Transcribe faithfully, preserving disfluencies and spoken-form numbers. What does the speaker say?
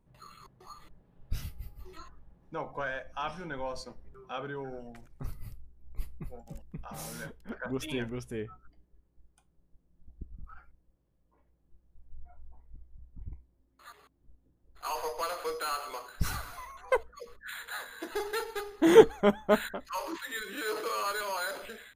Não, qual é? Abre o negócio. Abre o... o a, gostei, gostei. Alfa para fantasma. Alfa seguido de Área Oeste.